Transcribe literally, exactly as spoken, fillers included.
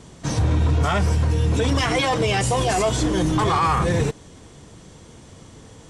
啊，对面还有美亚东亚老师的。啊哪？